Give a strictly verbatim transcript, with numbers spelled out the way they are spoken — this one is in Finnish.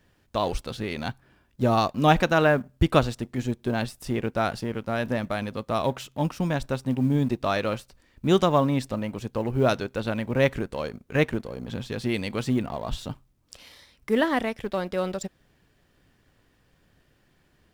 tausta siinä. Ja no ehkä tälleen pikaisesti kysyttynä ja sitten siirrytään, siirrytään eteenpäin, niin tota, onko sun mielestä tästä niinku myyntitaidoista, millä tavalla niistä on niinku sit ollut hyötyä tässä niinku rekrytoi, rekrytoimisessa ja siinä, niinku, siinä alassa? Kyllähän rekrytointi on tosi